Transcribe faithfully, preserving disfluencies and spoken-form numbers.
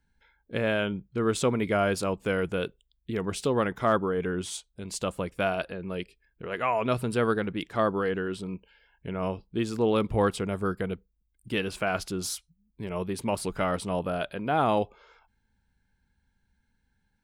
And there were so many guys out there that, you know, were still running carburetors and stuff like that. And like, they're like, oh, nothing's ever going to beat carburetors. And, you know, these little imports are never going to get as fast as, you know, these muscle cars and all that. And now